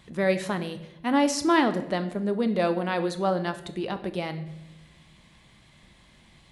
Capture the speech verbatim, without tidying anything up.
very funny, and I smiled at them from the window when I was well enough to be up again.